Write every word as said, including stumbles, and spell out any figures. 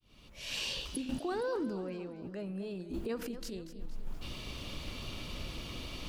E quando eu ganhei, eu fiquei